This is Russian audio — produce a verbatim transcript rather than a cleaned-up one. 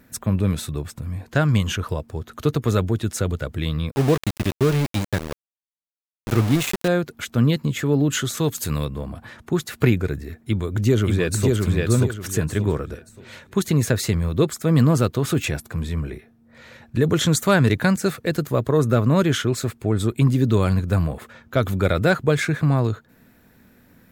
в ском доме с удобствами. Там меньше хлопот. Кто-то позаботится об отоплении, уборке территории и так далее. Другие считают, что нет ничего лучше собственного дома, пусть в пригороде, ибо где же взять, где же взять домик в центре города? Пусть и не со всеми удобствами, но зато с участком земли. Для большинства американцев этот вопрос давно решился в пользу индивидуальных домов, как в городах больших и малых,